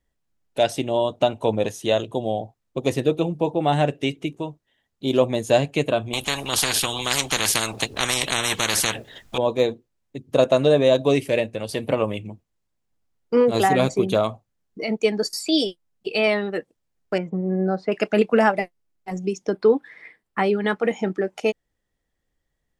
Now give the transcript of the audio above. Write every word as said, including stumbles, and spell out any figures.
casi no tan comercial como, porque siento que es un poco más artístico y los mensajes que transmiten, no sé, son más interesantes, a mí, a mi parecer, como que tratando de ver algo diferente, no siempre lo mismo. Mm, No sé si lo has claro, sí, escuchado. entiendo. Sí, eh, pues no sé qué películas habrás visto tú. Hay una, por ejemplo, que